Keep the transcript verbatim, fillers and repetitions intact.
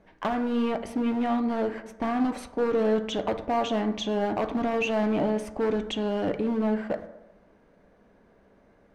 ani zmienionych stanów skóry, czy odparzeń, czy odmrożeń skóry, czy innych